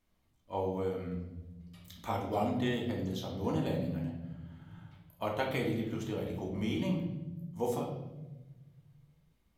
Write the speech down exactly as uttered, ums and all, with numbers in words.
Og øh, part one, det handlede så om månelandingerne. Og der gav det lige pludselig rigtig god mening. Hvorfor